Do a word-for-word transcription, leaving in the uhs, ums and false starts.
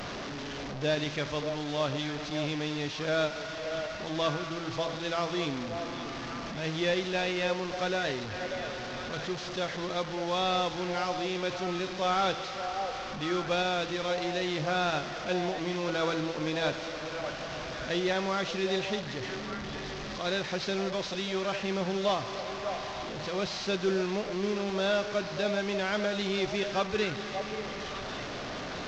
ذلك فضل الله يؤتيه من يشاء والله ذو الفضل العظيم. ما هي إلا أيام قلائل وتفتح أبواب عظيمة للطاعات ليبادر إليها المؤمنون والمؤمنات. أيام عشر ذي الحجة، قال الحسن البصري رحمه الله: يتوسد المؤمن ما قدم من عمله في قبره